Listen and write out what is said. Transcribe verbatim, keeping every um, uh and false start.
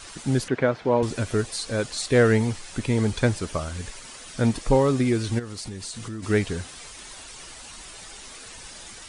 Mister Caswell's efforts at staring became intensified, and poor Leah's nervousness grew greater.